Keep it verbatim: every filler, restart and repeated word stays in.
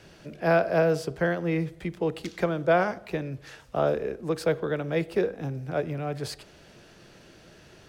As apparently people keep coming back, and uh, it looks like we're going to make it, and uh, you know, I just